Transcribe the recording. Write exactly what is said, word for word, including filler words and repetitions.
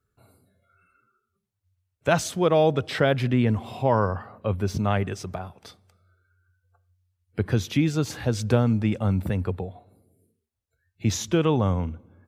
That's what all the tragedy and horror of this night is about. Because Jesus has done the unthinkable. He stood alone